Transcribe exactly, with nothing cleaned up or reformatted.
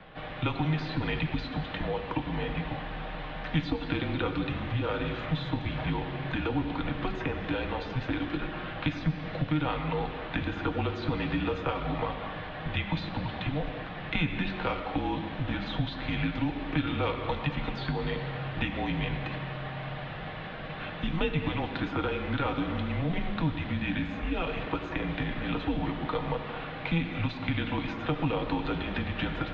la connessione di quest'ultimo al proprio medico. Il software è in grado di inviare il flusso video della webcam del paziente ai nostri server, che si occuperanno dell'estrapolazione della sagoma di quest'ultimo e del calcolo del suo scheletro per la quantificazione dei movimenti. Il medico inoltre sarà in grado in ogni momento di vedere sia il paziente nella sua webcam che lo scheletro estrapolato dall'intelligenza artificiale.